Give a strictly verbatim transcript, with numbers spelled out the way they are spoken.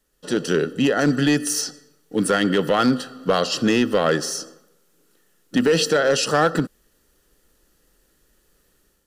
wie ein Blitz, und sein Gewand war schneeweiß. Die Wächter erschraken